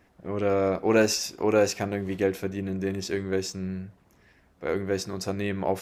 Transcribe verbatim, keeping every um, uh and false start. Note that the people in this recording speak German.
Oder oder ich oder ich kann irgendwie Geld verdienen, indem ich irgendwelchen bei irgendwelchen Unternehmen auf